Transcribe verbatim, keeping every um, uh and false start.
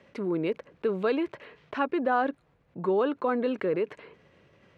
ووٗنِتھ تہٕ ؤلِتھ تھپہِ دار گول کۄنٛڈل کٔرِتھ